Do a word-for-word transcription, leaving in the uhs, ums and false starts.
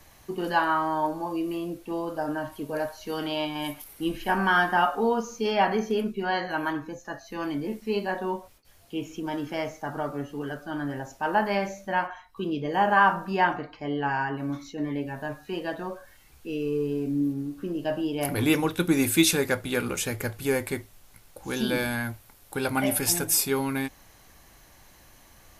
da un movimento, da un'articolazione infiammata, o se ad esempio è la manifestazione del fegato che si manifesta proprio sulla zona della spalla destra, quindi della rabbia, perché è l'emozione legata al fegato, e quindi capire... Beh, lì è molto più difficile capirlo, cioè capire che quelle, sì, quella manifestazione...